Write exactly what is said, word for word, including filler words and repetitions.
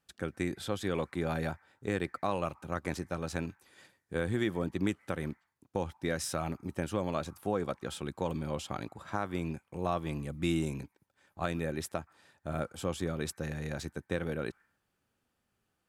opiskeltiin sosiologiaa ja Erik Allard rakensi tällaisen hyvinvointimittarin pohtiessaan, miten suomalaiset voivat, jos oli kolme osaa, niin kuin having, loving ja being, aineellista, sosiaalista ja, ja sitten terveydellistä.